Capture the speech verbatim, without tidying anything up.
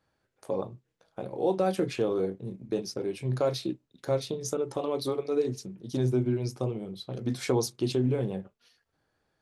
falan. Hani o daha çok şey oluyor, beni sarıyor. Çünkü karşı karşı insanı tanımak zorunda değilsin. İkiniz de birbirinizi tanımıyorsunuz. Hani bir tuşa basıp geçebiliyorsun ya.